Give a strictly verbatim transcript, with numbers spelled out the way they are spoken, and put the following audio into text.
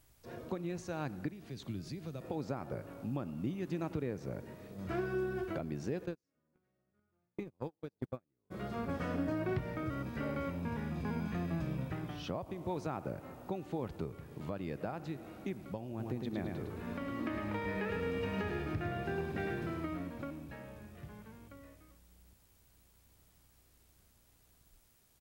Conheça a grife exclusiva da pousada, Mania de Natureza. Camisetas e roupas de banho. Shopping Pousada, conforto, variedade e bom atendimento.